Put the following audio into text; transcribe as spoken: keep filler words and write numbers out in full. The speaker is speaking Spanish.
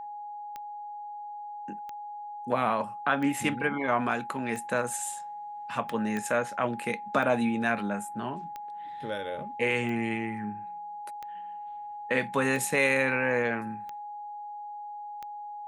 Wow, a mí siempre Ujú. me va mal con estas japonesas, aunque para adivinarlas, ¿no? Claro. Eh, eh, puede ser, eh,